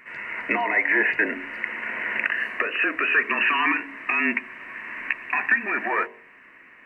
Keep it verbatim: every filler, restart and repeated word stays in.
Non-existent. But super signal, Simon, and I think we've worked.